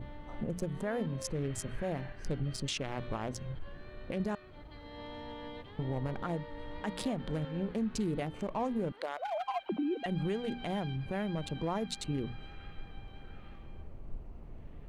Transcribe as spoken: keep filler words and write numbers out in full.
"It's a very mysterious affair," said Missus Shadd, rising. "And I, woman, I, I can't blame you. Indeed, after all you have done, and really am very much obliged to you."